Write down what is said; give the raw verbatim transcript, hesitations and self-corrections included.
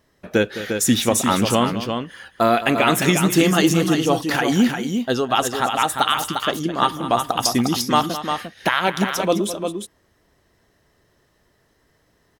sich was anschauen. anschauen. Äh, ein ganz ein Riesenthema ist natürlich auch K I. Also was, also was, was darf die K I machen, was darf sie nicht machen. Da gibt es aber Lust.